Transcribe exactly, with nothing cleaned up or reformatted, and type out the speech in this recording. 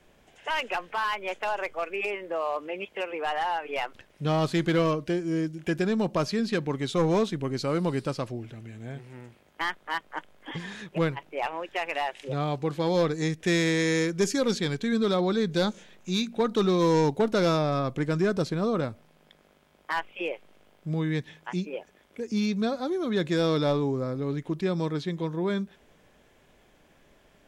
Estaba en campaña, estaba recorriendo Ministro Rivadavia. No, sí, pero te, te tenemos paciencia porque sos vos y porque sabemos que estás a full también, ¿eh? Uh-huh. Bueno, gracias, muchas gracias. No, por favor, este decía recién, estoy viendo la boleta y cuarto lo cuarta precandidata a senadora. Así es. Muy bien. Así y, es. Y me, a mí me había quedado la duda, lo discutíamos recién con Rubén.